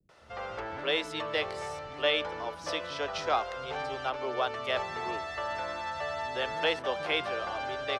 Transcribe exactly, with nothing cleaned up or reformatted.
Place index plate of signature chalk into number one gap groove. Then place locator of index